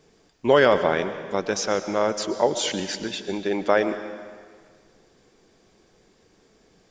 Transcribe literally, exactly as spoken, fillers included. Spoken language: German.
Neuer Wein war deshalb nahezu ausschließlich in den Wein